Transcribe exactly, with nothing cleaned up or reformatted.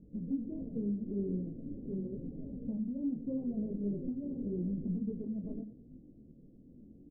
Instituto, eh, eh, también toda la reconocida, el instituto tenía para